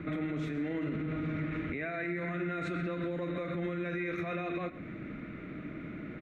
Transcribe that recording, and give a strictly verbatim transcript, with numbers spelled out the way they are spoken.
مسلمون يا أيها الناس اتقوا ربكم الذي خلقكم